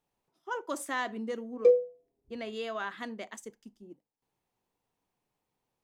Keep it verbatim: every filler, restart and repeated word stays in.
holko saabi nder wuro ina yeewa hande aset kikiiɗe